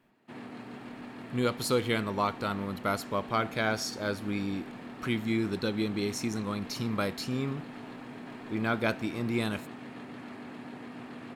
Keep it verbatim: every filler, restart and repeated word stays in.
New episode here on the Locked On Women's Basketball Podcast as we preview the W N B A season going team by team. We now got the Indiana